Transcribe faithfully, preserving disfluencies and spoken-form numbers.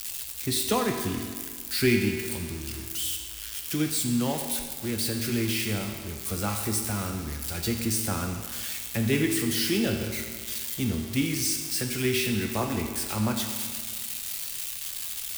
historically traded on those routes. To its north, we have Central Asia, we have Kazakhstan, we have Tajikistan, and David, from Srinagar, you know, these Central Asian republics are much